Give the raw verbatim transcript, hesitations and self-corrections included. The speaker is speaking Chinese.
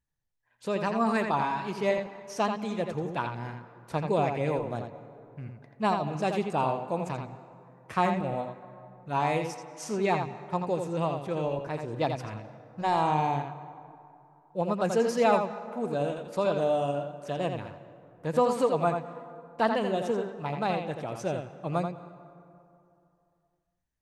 所以他们会把一些 三 D 的图档啊传过来给我们，嗯，那我们再去找工厂开模来试样，通过之后就开始量产。那我们本身是要负责所有的责任的，等于说是我们担任的是买卖的角色，我们